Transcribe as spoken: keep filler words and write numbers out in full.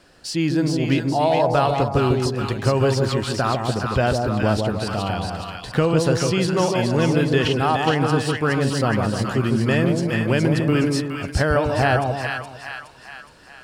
season will be all about the boots, and Tecovas is your stop for the best in Western style. Tecovas has seasonal and limited edition offerings this spring and summer, including men's and women's boots, apparel, hats,